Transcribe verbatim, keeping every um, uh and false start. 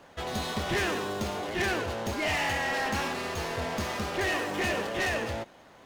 Kill, kill, yeah! Kill, kill, kill!